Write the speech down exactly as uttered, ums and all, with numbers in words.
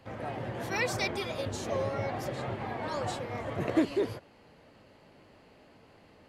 First I did it in shorts, no shirt.